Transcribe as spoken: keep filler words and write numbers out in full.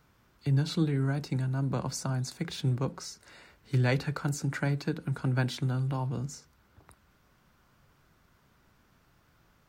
Initially writing a number of science fiction books, he later concentrated on conventional novels.